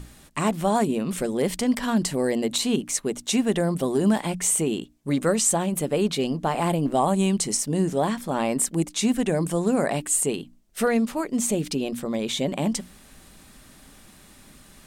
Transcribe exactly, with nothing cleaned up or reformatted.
Add volume for lift and contour in the cheeks with Juvederm Voluma X C. Reverse signs of aging by adding volume to smooth laugh lines with Juvederm Volure X C. For important safety information and to